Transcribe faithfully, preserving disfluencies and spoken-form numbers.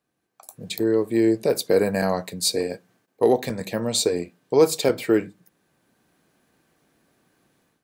Material view, that's better, now I can see it. But what can the camera see? Well, let's tab through